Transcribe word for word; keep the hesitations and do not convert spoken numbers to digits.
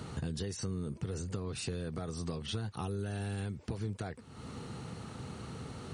Jason prezentował się bardzo dobrze, ale powiem tak,